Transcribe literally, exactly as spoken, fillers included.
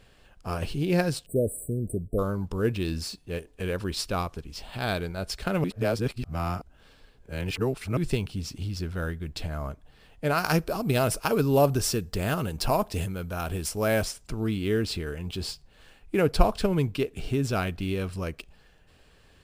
Uh, he has just seemed to burn bridges at, at every stop that he's had, and that's kind of what he does. And I do think he's he's a very good talent. And I, I'll be honest, I would love to sit down and talk to him about his last three years here and just, you know, talk to him and get his idea of like,